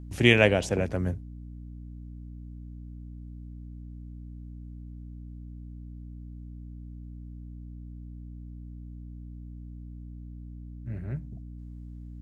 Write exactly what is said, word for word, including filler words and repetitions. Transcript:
Free ragazzeler también. Uh-huh.